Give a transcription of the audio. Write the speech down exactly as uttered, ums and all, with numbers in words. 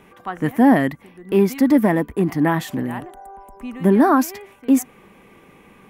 The third is to develop internationally. The last is